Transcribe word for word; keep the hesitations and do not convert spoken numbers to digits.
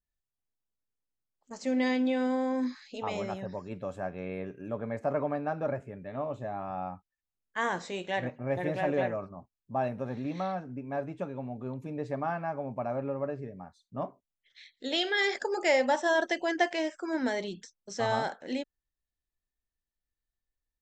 Hace un año y Ah, bueno, medio. hace poquito, o sea que lo que me estás recomendando es reciente, ¿no? O sea, Ah, sí, re- claro, claro, recién claro, salió del claro. horno. Vale, entonces Lima, di- me has dicho que como que un fin de semana, como para ver los bares y demás, ¿no? Lima es como que vas a darte cuenta que es como Madrid. O Ajá. sea, Lima